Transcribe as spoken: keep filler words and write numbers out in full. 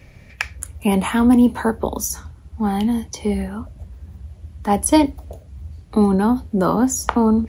And how many purples? One, two. That's it. Uno, dos, un.